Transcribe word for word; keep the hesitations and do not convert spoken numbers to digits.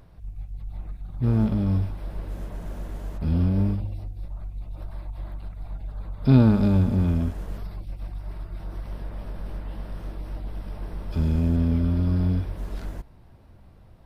อืมอืมอืมอืมอืมอืมอืม